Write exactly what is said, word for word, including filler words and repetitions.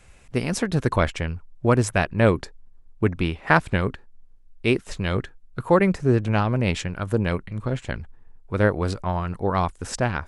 The answer to the question, what is that note, would be half note, eighth note, according to the denomination of the note in question, whether it was on or off the staff.